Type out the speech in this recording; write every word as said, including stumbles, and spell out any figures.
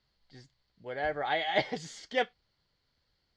just whatever. I, I skip